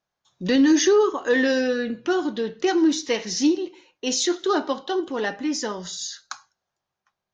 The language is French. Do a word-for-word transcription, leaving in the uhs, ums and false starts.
De nos jours, le port de Termunterzijl est surtout important pour la plaisance.